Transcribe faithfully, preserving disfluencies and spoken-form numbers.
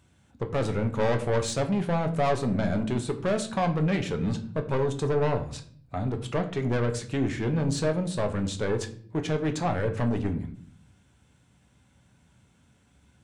The president called for seventy-five thousand men to suppress combinations opposed to the laws and obstructing their execution in seven sovereign states which had retired from the Union.